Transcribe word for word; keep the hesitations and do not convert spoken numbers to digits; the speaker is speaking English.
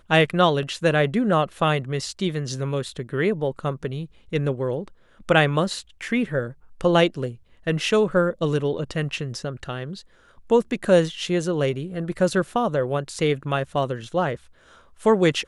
I acknowledge that I do not find Miss Stevens the most agreeable company in the world, but I must treat her politely and show her a little attention sometimes, both because she is a lady and because her father once saved my father's life, for which